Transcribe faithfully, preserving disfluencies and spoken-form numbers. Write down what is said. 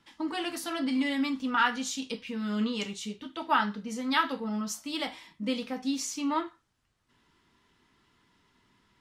con quelli che sono degli elementi magici e più onirici, tutto quanto disegnato con uno stile delicatissimo,